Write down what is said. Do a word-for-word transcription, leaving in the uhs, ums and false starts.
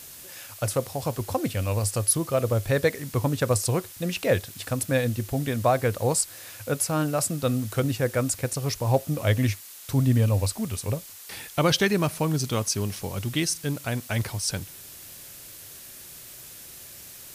Als Verbraucher bekomme ich ja noch was dazu. Gerade bei Payback bekomme ich ja was zurück, nämlich Geld. Ich kann es mir in die Punkte in Bargeld auszahlen lassen. Dann könnte ich ja ganz ketzerisch behaupten, eigentlich tun die mir noch was Gutes, oder? Aber stell dir mal folgende Situation vor. Du gehst in ein Einkaufszentrum.